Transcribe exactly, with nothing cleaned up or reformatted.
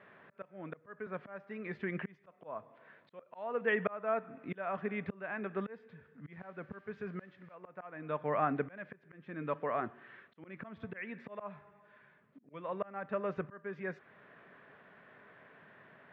The purpose of fasting is to increase taqwa. So all of the ibadat, ila akhiri, till the end of the list, we have the purposes mentioned by Allah Ta'ala in the Quran, the benefits mentioned in the Quran. So when it comes to the Eid Salah, will Allah not tell us the purpose? Yes.